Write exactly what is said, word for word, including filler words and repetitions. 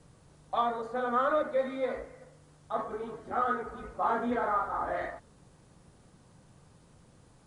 और मुसलमानों के लिए अपनी जान की बाजी लगा रहा है।